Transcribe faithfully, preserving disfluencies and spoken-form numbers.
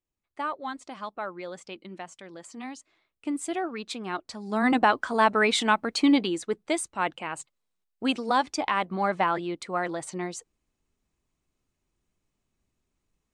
That wants to help our real estate investor listeners, consider reaching out to learn about collaboration opportunities with this podcast. We'd love to add more value to our listeners.